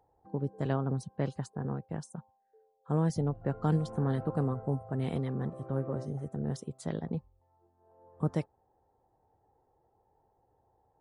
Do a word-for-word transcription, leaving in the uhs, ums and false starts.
Kuvittelee olevansa pelkästään oikeassa. Haluaisin oppia kannustamaan ja tukemaan kumppania enemmän ja toivoisin sitä myös itselleni. Ote